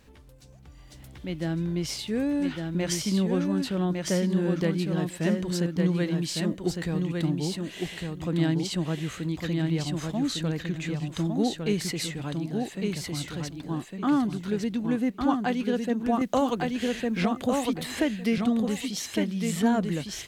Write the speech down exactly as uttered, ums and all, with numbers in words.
Mesdames, Messieurs, Mesdames, merci de nous rejoindre sur l'antenne d'Aligre F M pour cette nouvelle émission au cœur du tango. Première émission radiophonique régulière en France sur la culture du tango et c'est sur Aligre F M quatre-vingt-treize point un w w w point aligre f m point org. J'en profite, faites des dons défiscalisables